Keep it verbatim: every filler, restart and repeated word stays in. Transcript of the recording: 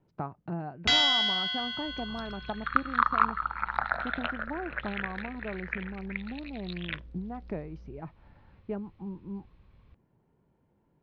draamaa. Siellä on kaiken maailmasta. Mä pyrin sen jotenkin vaihtaamaan mahdollisimman monen näköisiä. Ja m- m-